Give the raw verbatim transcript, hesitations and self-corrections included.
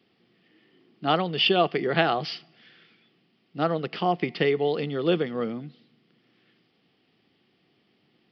Not on the shelf at your house. Not on the coffee table in your living room.